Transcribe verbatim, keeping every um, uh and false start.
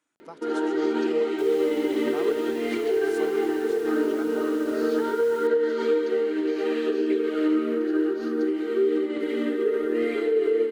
That is true. Nowadays,